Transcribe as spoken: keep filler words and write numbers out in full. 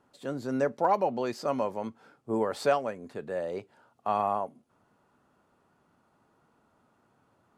And there are probably some of them who are selling today. Uh,